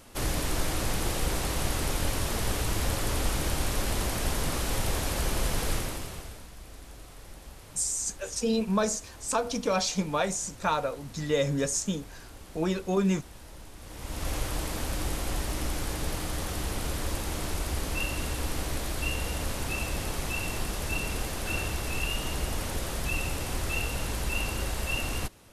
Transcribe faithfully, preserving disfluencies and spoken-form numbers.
Sim, mas sabe o que que eu achei mais, cara, o Guilherme, assim, o, o universo.